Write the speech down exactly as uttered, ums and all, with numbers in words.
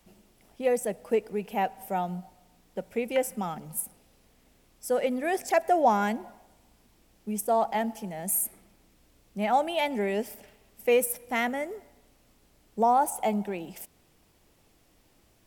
Here's a quick recap from the previous months. So in Ruth chapter one, we saw emptiness. Naomi and Ruth faced famine, loss, and grief.